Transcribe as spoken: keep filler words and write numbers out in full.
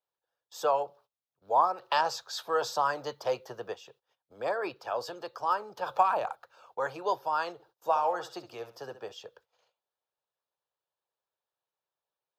So Juan asks for a sign to take to the bishop. Mary tells him to climb to Tepeyac, where he will find flowers to give to the bishop.